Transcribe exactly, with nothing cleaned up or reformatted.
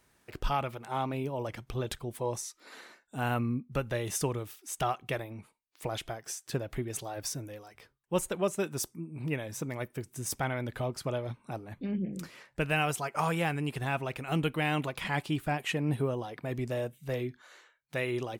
like part of an army or like a political force, um, but they sort of start getting flashbacks to their previous lives, and they like, what's the, what's the, the you know, something like the, the spanner in the cogs, whatever, I don't know. Mm-hmm. But then I was like, oh yeah, and then you can have like an underground, like hacky faction who are like, maybe they're, they, they like